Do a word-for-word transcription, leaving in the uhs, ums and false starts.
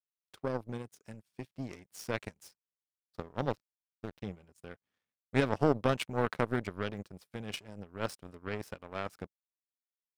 twelve minutes and fifty-eight seconds. So almost thirteen minutes there. We have a whole bunch more coverage of Reddington's finish and the rest of the race at Alaska